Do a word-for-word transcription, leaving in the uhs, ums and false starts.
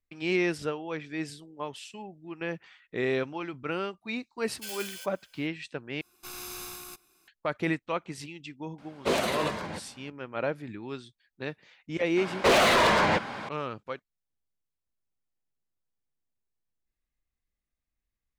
bolonhesa ou às vezes um ao sugo, né? É, molho branco e com esse molho de quatro queijos também, com aquele toquezinho de gorgonzola por cima, é maravilhoso, né? E aí a gente. Ah, pode.